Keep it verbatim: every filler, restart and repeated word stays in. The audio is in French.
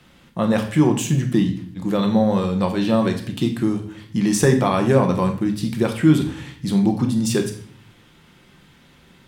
un air pur au-dessus du pays. Le gouvernement euh, norvégien va expliquer qu'il essaye par ailleurs d'avoir une politique vertueuse. Ils ont beaucoup d'initiatives.